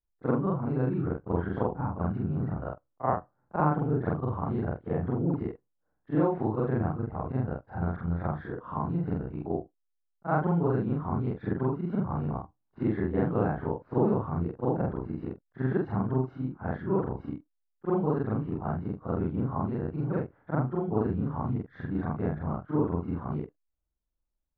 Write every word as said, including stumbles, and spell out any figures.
整个行业的利润都是受大环境影响的。二、大众对整个行业的严重误解，只有符合这两个条件的才能称得上是行业性的低估。那中国的银行业是周期性行业吗？其实严格来说，所有行业都在周期性，只是强周期还是弱周期。中国的整体环境和对银行业的定位，让中国的银行业实际上变成了弱周期行业。